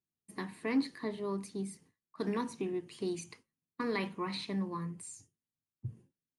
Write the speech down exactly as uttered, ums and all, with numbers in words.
that French casualties could not be replaced, unlike Russian ones.